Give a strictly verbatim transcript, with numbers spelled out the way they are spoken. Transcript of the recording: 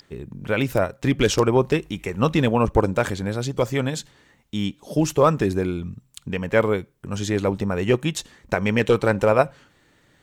eh, realiza triple sobrebote y que no tiene buenos porcentajes en esas situaciones, y justo antes del, de meter, no sé si es la última de Jokic, también mete otra entrada